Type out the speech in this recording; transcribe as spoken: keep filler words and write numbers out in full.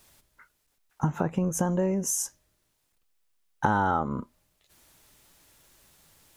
on fucking Sundays. Um,